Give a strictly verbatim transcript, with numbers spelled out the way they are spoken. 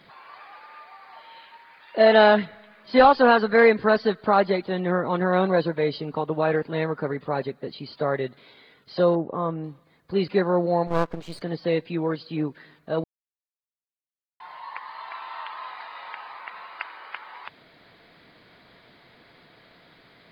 And uh, she also has a very impressive project in her, on her own reservation called the White Earth Land Recovery Project that she started. So um, please give her a warm welcome. She's going to say a few words to you. Uh,